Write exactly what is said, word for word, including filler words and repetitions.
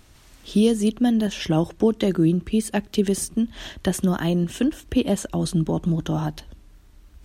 Hier sieht man das Schlauchboot der Greenpeace-Aktivisten, das nur einen fünf P S Außenbordmotor hat.